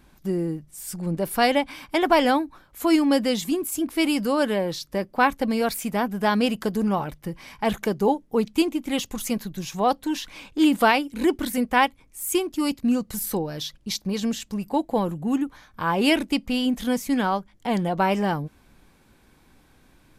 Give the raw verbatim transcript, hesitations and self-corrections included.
de segunda-feira, Ana Bailão foi uma das vinte e cinco vereadoras da quarta maior cidade da América do Norte. Arrecadou oitenta e três por cento dos votos e vai representar cento e oito mil pessoas. Isto mesmo explicou com orgulho à R T P Internacional Ana Bailão.